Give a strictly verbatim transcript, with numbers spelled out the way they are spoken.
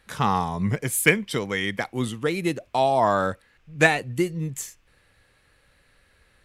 com, essentially, that was rated R, that didn't